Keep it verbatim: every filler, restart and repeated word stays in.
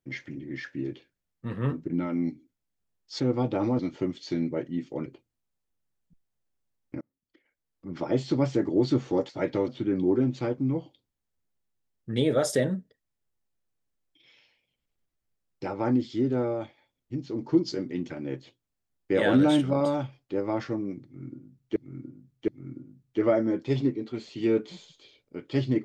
Spiele gespielt. Mhm. Und bin dann Server damals in fünfzehn bei EVE On It. Ja. Weißt du, was der große vor zweitausend zu den Modemzeiten noch? Nee, was denn? Da war nicht jeder Hinz und Kunz im Internet. Wer ja, online war, der war schon, der, der, der war immer Technik interessiert, Technik